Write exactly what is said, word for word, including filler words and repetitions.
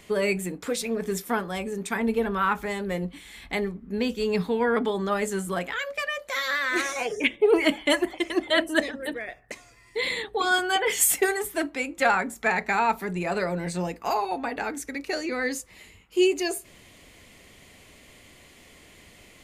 legs and pushing with his front legs and trying to get him off him and and making horrible noises like, I'm gonna die. and then, and then, regret. Well, and then as soon as the big dogs back off, or the other owners are like, oh, my dog's gonna kill yours, he just